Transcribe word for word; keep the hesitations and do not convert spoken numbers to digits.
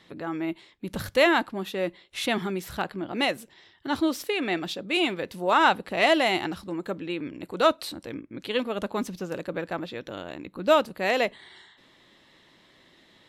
וגם מתחתיה, כמו ששם המשחק מרמז. אנחנו אוספים משאבים ותבואה וכאלה, אנחנו מקבלים נקודות, אתם מכירים כבר את הקונספט הזה לקבל כמה שיותר נקודות וכאלה.